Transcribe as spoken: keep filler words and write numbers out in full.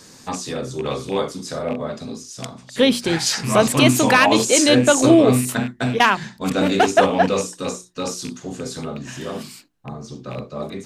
Machst du ja so oder so als Sozialarbeiter, das ist ja einfach so. Richtig, sonst gehst du gar nicht in den Beruf. Und, ja. Und dann geht es darum, das, das, das zu professionalisieren. Also da, da geht es